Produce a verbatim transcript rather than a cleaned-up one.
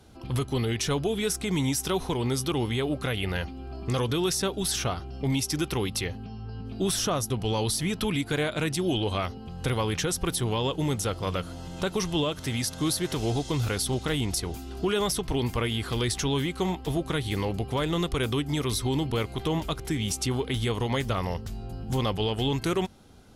виконуюча обов'язки міністра охорони здоров'я України. Народилася у США, у місті Детройті. У США здобула освіту лікаря-радіолога. Тривалий час працювала у медзакладах. Також була активісткою Світового конгресу українців. Уляна Супрун переїхала із чоловіком в Україну буквально напередодні розгону Беркутом активістів Євромайдану. Вона була волонтером